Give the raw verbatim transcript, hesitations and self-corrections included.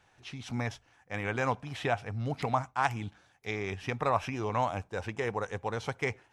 chismes, a nivel de noticias, es mucho más ágil. Eh, siempre lo ha sido, ¿no? Este, así que por, por eso es que